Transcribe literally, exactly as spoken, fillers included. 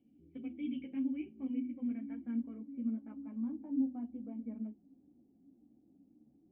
Seperti diketahui, Komisi Pemberantasan Korupsi menetapkan mantan Bupati Banjarnegara